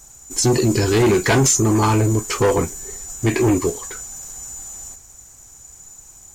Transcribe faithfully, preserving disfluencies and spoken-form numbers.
sind in der Regel ganz normale Motoren mit Unwucht.